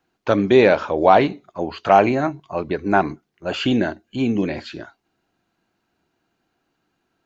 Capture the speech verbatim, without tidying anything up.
També a Hawaii, Austràlia, el Vietnam, la Xina i Indonèsia.